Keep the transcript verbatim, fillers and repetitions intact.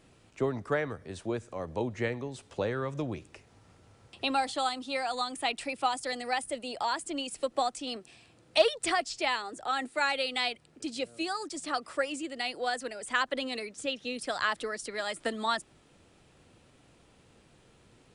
Jordan Kramer is with our Bojangles Player of the Week. Hey, Marshall, I'm here alongside Trey Foster and the rest of the Austin East football team. Eight touchdowns on Friday night. Did you feel just how crazy the night was when it was happening, and or did it take you till afterwards to realize the monster?